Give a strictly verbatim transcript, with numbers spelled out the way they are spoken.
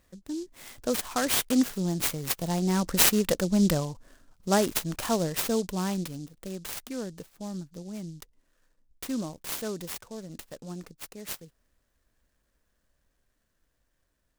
them? Those harsh influences that I now perceived at the window, light and colour so blinding that they obscured the form of the wind, tumult so discordant that one could scarcely